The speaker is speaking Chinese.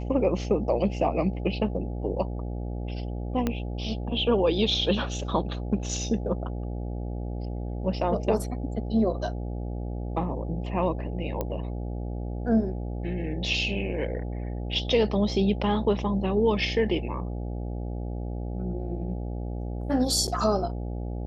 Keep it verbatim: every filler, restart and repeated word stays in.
四个字的东西好像不是很多，但是但是我一时又想不起了。我想想，我猜你肯定有的。哦，你猜我肯定有的。嗯嗯，是是这个东西一般会放在卧室里吗？嗯，那你喜好了。